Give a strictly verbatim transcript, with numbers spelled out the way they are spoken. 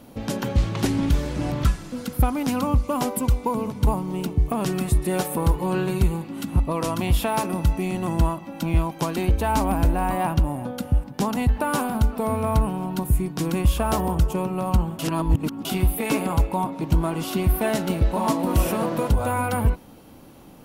Family road bound to call me, always there for only you. Ọ̀rọ̀ mi ṣàlù bínú wọn, mi ò kò lè já wà láyà mọ́. Mo ní táǹtọ́ lọ́rùn, mo fi bèrè ṣáwọn ọjọ́ lọ́rùn. Ìran mi lè ṣe fẹ́ ọ̀kan, Èdùmàrè ṣe fẹ́ nìkan. Oṣù tó dára.